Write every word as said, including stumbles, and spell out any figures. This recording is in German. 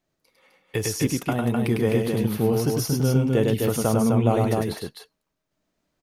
Es gibt einen gewählten Vorsitzenden, der die Versammlung leitet.